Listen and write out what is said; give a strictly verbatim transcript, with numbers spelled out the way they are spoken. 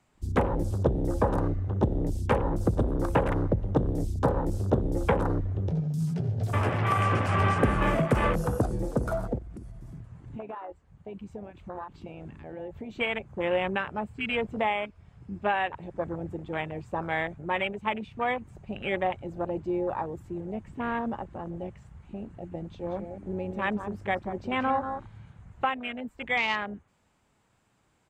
Hey guys, thank you so much for watching. I really appreciate it. Clearly I'm not in my studio today, but I hope everyone's enjoying their summer. My name is Heidi Schwartz. Paint Your Event is what I do. I will see you next time at the next paint adventure. In the meantime, subscribe to the channel. Find me on Instagram.